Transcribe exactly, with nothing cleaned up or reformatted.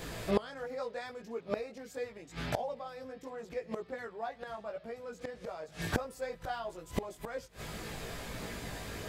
Minor hail damage with major savings. All of our inventory is getting repaired right now by the Painless Dent guys. Come save thousands plus fresh